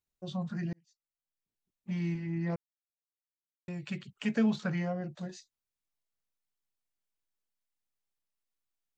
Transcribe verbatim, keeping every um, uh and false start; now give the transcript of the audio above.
son thrillers. ¿Y a- eh, qué, qué qué te gustaría ver, pues?